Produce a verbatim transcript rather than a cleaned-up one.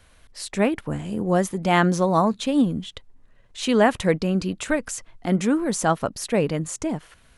Straightway was the damsel all changed. She left her dainty tricks and drew herself up straight and stiff.